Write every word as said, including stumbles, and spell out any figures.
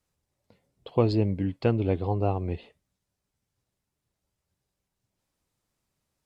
Troisième bulletin de la grande armée.